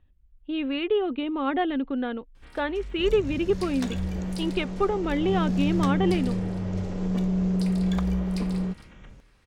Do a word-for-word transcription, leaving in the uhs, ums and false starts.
ఈ video game ఆడాలనుకున్నాను, కానీ CD విరిగిపోయింది. ఇంకెప్పుడు మళ్ళీ ఆ గేమ్ ఆడలేను.